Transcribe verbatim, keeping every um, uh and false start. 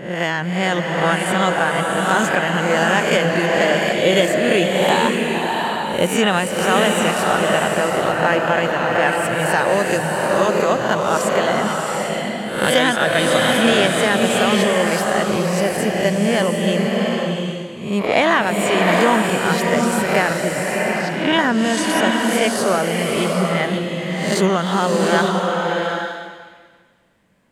mitään helppoa, niin sanotaan, että Tanskarenhan vielä väkee tyyppejä, jotka edes yrittää. Et siinä vaiheessa, kun sä olet seksuaaliterapeutilla tai pariterapeutilla, niin sä oot jo, oot jo ottanut askeleen. Aika, sehän, aika iso. Niin, että sehän tässä on surullista, että ihmiset sitten mieluummin niin elävät siinä jonkin asteisessa kärsimyksessä. Kyllähän myös, jos sä oot seksuaalinen ihminen ja sulla on haluja